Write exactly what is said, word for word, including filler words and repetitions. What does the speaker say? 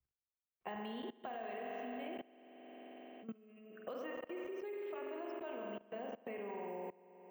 A mí, para ver el cine, mm, o sea, es que sí soy fan de las palomitas, pero